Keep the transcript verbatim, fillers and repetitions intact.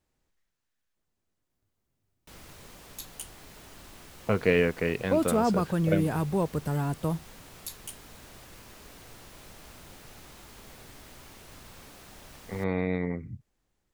Ok, ok, Otu entonces. agbakọnyere em, abụọ pụtara atọ. mm,